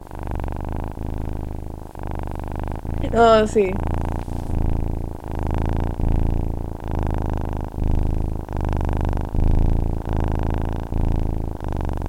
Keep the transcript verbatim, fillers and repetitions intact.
Oh, sí.